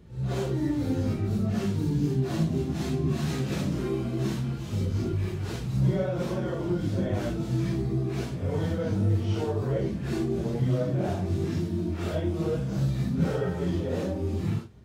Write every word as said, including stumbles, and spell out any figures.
We got the winner blues band, and we're going to take a short break, and we'll be right back. Thanks for listening.